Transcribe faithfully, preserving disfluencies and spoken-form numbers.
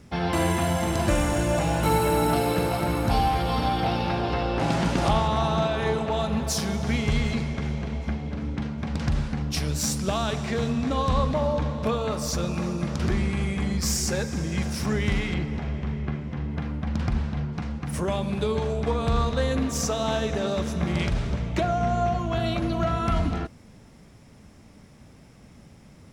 I want to be just like a normal person. Please set me free from the world inside of me, going round.